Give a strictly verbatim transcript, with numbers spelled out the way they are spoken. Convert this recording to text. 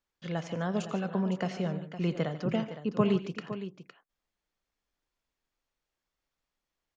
relacionados con la comunicación, literatura y política.